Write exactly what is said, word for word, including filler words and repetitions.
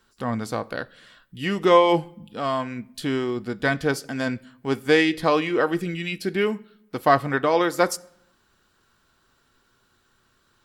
throwing this out there. You go um, to the dentist, and then would they tell you everything you need to do? The five hundred dollars, that's